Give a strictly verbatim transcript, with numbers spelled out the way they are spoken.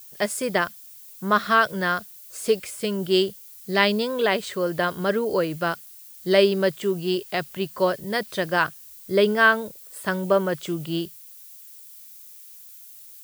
ꯑꯁꯤꯗ ꯃꯍꯥꯛꯅ ꯁꯤꯈꯁꯤꯡꯒꯤ ꯂꯥꯏꯅꯤꯡ ꯂꯥꯏꯁꯣꯜꯗ ꯃꯔꯨ ꯑꯣꯏꯕ ꯂꯩ ꯃꯆꯨꯒꯤ ꯑꯦꯄ꯭ꯔꯤꯀꯣꯠ ꯅꯠꯇ꯭ꯔꯒ ꯂꯩꯉꯥꯡ ꯁꯪꯕ ꯃꯆꯨꯒꯤ